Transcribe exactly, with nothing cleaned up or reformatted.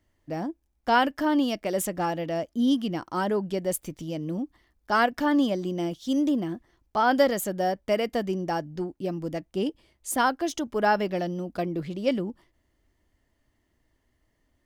ರ ಕಾರ್ಖಾನೆಯ ಕೆಲಸಗಾರರ ಈಗಿನ ಆರೋಗ್ಯದ ಸ್ಥಿತಿಯನ್ನು ಕಾರ್ಖಾನೆಯಲ್ಲಿನ ಹಿಂದಿನ ಪಾದರಸದ ತೆರೆತದಿಂದಾದ್ದು ಎಂಬುದಕ್ಕೆ ಸಾಕಷ್ಟು ಪುರಾವೆಗಳನ್ನು ಕಂಡುಹಿಡಿಯಲು